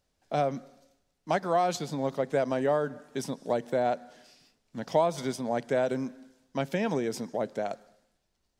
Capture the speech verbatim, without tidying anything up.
Um, my garage doesn't look like that. My yard isn't like that. My closet isn't like that. And my family isn't like that.